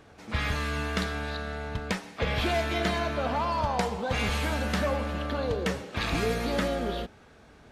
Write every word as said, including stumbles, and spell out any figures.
Checking out the halls, making sure the coast is clear. Looking in the